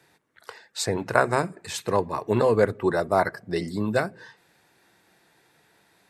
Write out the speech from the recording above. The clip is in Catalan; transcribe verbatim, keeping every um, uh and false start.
Centrada es troba una obertura d'arc de llinda.